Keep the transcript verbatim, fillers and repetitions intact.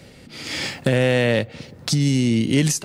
É, que eles